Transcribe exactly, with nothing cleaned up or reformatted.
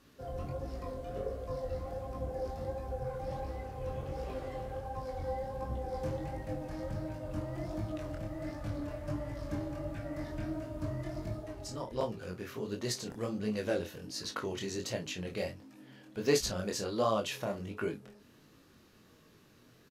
It's not longer before the distant rumbling of elephants has caught his attention again, but this time it's a large family group.